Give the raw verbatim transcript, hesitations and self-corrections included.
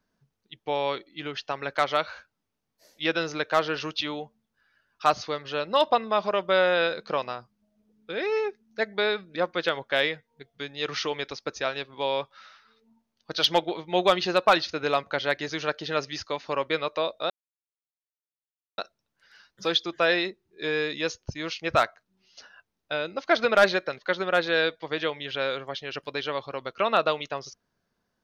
i po iluś tam lekarzach jeden z lekarzy rzucił hasłem, że no pan ma chorobę Crohna. I jakby ja powiedziałem okej, okay. Jakby nie ruszyło mnie to specjalnie, bo chociaż mogło, mogła mi się zapalić wtedy lampka, że jak jest już jakieś nazwisko w chorobie, no to coś tutaj jest już nie tak. No w każdym razie ten, w każdym razie powiedział mi, że właśnie, że podejrzewa chorobę Crohna, dał mi tam